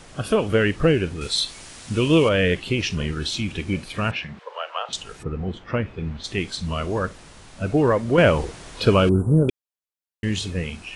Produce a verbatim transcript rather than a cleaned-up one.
I felt very proud of this, and although I occasionally received a good thrashing from my master for the most trifling mistakes in my work, I bore up well till I was nearly years of age.